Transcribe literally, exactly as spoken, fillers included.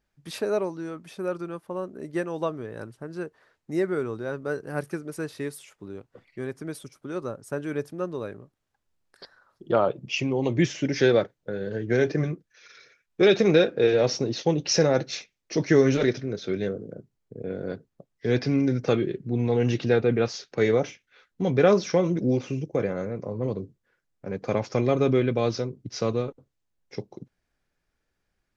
bir şeyler oluyor, bir şeyler dönüyor falan, e, gene olamıyor yani. Sence niye böyle oluyor? Yani ben, herkes mesela şeyi suç buluyor. Yönetimi suç buluyor da sence yönetimden dolayı mı? Ya şimdi ona bir sürü şey var. Ee, yönetimin yönetim de e, aslında son iki sene hariç çok iyi oyuncular getirdiğini de söyleyemem yani. Ee, yönetiminde de tabii bundan öncekilerde biraz payı var. Ama biraz şu an bir uğursuzluk var yani. Ben anlamadım. Hani taraftarlar da böyle bazen iç sahada çok